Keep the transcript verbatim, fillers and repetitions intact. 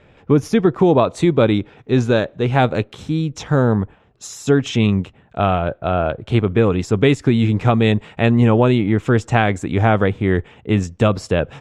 What's super cool about TubeBuddy is that they have a key term searching uh, uh, capability. So basically you can come in and, you know, one of your first tags that you have right here is dubstep.